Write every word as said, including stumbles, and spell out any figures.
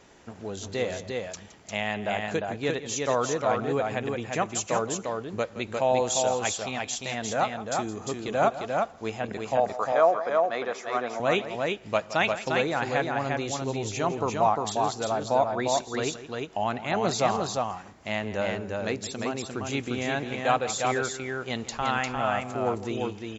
was dead, dead, and I couldn't get it started. I knew it had to be jump started, but because uh, I can't stand up to hook it up, we had to call for help, and it made us running late. But thankfully, I had one of these little jumper boxes that I bought recently on Amazon. And, uh, and uh, made some money for G B N. It got us here in time uh, for the